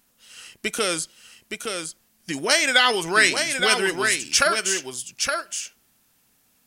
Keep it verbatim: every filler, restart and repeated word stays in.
Because because the way that I was raised, whether, was it was raised church, whether it was church,